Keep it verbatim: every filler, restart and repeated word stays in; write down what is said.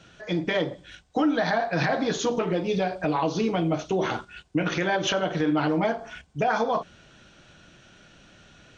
إنتاج كل هذه السوق الجديدة العظيمة المفتوحة من خلال شبكة المعلومات، ده هو